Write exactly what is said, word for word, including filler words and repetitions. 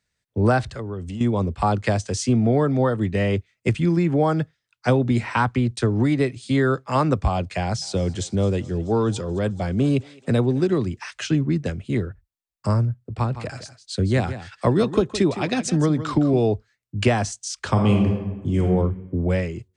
left a review on the podcast. I see more and more every day. If you leave one, I will be happy to read it here on the podcast. So just know that your words are read by me, and I will literally actually read them here on the podcast. So yeah, a real quick too, I got some really cool guests coming your way.